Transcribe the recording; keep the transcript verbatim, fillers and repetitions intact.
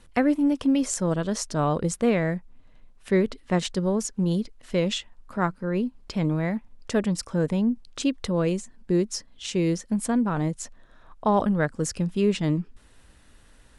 Everything that can be sold at a stall is there. Fruit, vegetables, meat, fish, crockery, tinware, children's clothing, cheap toys, boots, shoes, and sunbonnets, all in reckless confusion.